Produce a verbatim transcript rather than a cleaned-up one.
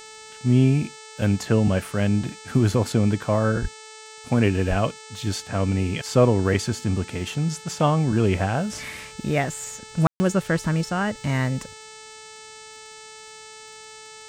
me until my friend, who was also in the car, pointed it out, just how many subtle racist implications the song really has. Yes. When was the first time you saw it? And